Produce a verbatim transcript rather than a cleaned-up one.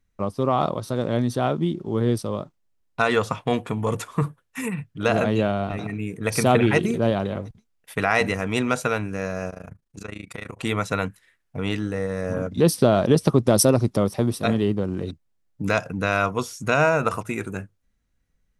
على سرعة واشغل اغاني شعبي وهيصة بقى. ايوه صح، ممكن برضو. لا لا هي ب- يعني لكن في الشعبي العادي، لايق عليه أوي. في العادي هميل مثلا ل... زي كايروكي مثلا، هميل ل... لسه لسه كنت اسألك انت ما بتحبش امير عيد ولا ايه؟ لا ده بص، ده ده خطير ده.